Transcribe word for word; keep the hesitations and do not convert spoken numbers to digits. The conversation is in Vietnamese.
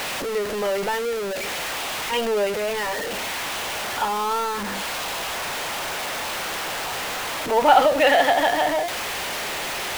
được mời bao nhiêu người? Hai người thôi à? À, bố vợ không?